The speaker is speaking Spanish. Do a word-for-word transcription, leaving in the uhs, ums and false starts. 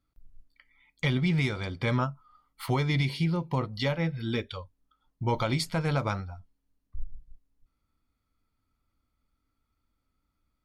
El vídeo del tema fue dirigido por Jared Leto, vocalista de la banda.